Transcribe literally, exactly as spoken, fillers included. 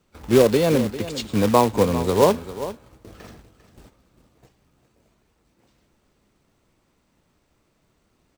Bu yoqda yana bitta kichkina balkonimiz bor.